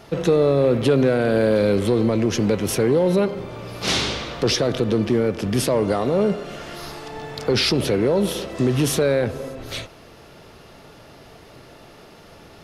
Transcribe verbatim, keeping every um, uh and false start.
Të gjendja e zotit Malushi mbetet serioze, për shkak të dëmtimeve të disa organeve, është shumë serioz, megjithëse